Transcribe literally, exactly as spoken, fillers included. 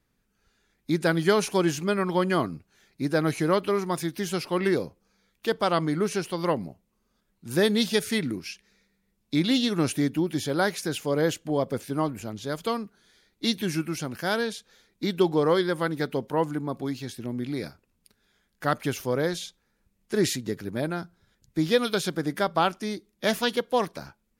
Ήταν γιος χωρισμένων γονιών, ήταν ο χειρότερος μαθητής στο σχολείο και παραμιλούσε στο δρόμο. Δεν είχε φίλους. Οι λίγοι γνωστοί του, τις ελάχιστες φορές που απευθυνόντουσαν σε αυτόν, ή του ζητούσαν χάρες ή τον κορόιδευαν για το πρόβλημα που είχε στην ομιλία. Κάποιες φορές, τρεις συγκεκριμένα, πηγαίνοντας σε παιδικά πάρτι, έφαγε πόρτα